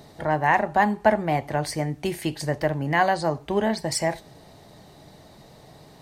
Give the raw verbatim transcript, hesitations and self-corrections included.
radar van permetre als científics determinar les altures de certs